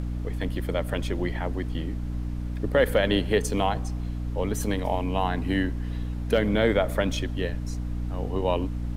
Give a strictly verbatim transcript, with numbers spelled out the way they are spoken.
We thank you for that friendship we have with you. We pray for any here tonight or listening online who don't know that friendship yet, or who are